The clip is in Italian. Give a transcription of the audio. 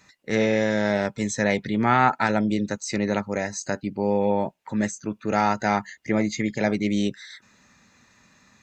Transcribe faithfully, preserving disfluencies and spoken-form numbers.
Eh, penserei prima all'ambientazione della foresta, tipo com'è strutturata. Prima dicevi che la vedevi